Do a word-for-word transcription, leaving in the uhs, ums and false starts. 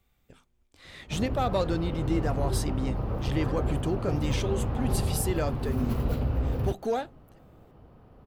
Je n'ai pas abandonné l'idée d'avoir ces biens. Je les vois plutôt comme des choses plus difficiles à obtenir. Pourquoi?